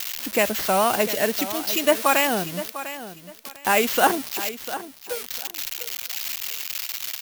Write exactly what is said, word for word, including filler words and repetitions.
Que era só, era tipo um Tinder coreano. Aí só, aí só, aí só.